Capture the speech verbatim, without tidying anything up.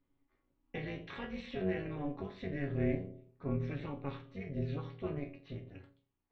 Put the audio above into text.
Elle est traditionnellement considérée comme faisant partie des orthonectides.